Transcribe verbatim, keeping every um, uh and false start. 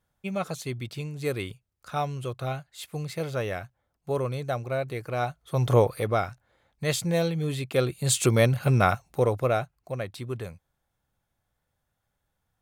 माखासे बिथिं जेरै खाम जथा सिफुं सेरजाया बरनि दामग्रा देग्रा जन्थ्र एबा नेशनेल मिउजिकेल इन्सट्रुमेन्ट होनना बरफोरा गनायथिबोदों।